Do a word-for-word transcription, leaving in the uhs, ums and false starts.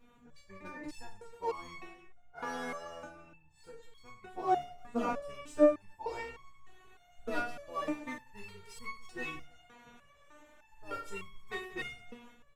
thirty, fifty, thirty, fifty.